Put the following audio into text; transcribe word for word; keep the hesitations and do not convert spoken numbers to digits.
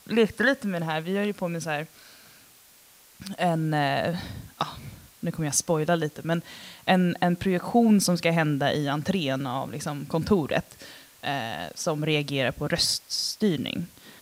lekte lite med det här. Vi har ju på med så här en, eh, ah, nu kommer jag spoila lite, men en, en projektion som ska hända i entrén av liksom kontoret eh, som reagerar på röststyrning.